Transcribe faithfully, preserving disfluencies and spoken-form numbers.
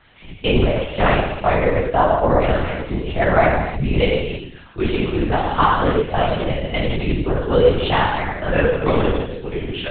It has giant spiders about four hundred to terrorize communities, which includes the hotly touched and used for William Shatner.